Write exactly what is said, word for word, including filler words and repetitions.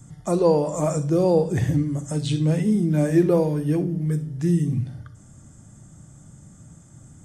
على أعدائهم أجمعين إلى يوم الدين.